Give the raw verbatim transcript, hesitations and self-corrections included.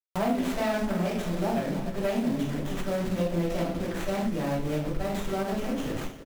I understand from Rachel Leonard that the Raymond Church is going to make an attempt to extend the idea of professional churches.